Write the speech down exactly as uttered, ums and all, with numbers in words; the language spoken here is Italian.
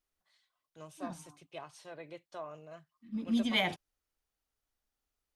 Non so se Ah, ti piace il reggaeton, mi, mi molto diverto.